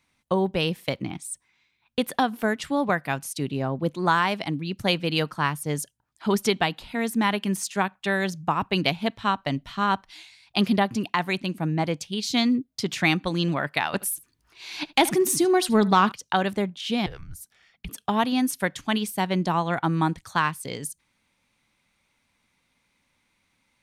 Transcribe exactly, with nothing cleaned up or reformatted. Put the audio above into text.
Obey Fitness. It's a virtual workout studio with live and replay video classes hosted by charismatic instructors, bopping to hip hop and pop, and conducting everything from meditation to trampoline workouts. As consumers were locked out of their gyms, its audience for twenty-seven dollars a month classes